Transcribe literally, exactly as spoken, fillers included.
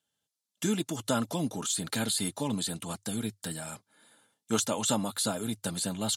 Tyylipuhtaan konkurssin kärsii kolmisen tuhatta yrittäjää, joista osa maksaa yrittämisen laskun